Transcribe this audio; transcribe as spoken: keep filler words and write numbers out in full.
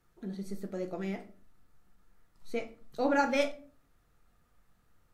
no sé si se puede comer. Sí, obra de